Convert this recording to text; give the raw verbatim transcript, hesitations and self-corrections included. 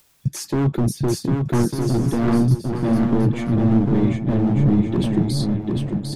It still consists of down, Cambridge, and Cambridge, and districts.